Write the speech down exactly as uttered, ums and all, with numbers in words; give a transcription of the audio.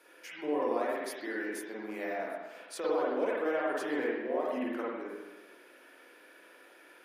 more life experience than we have. So like, what a great opportunity. I want you to come to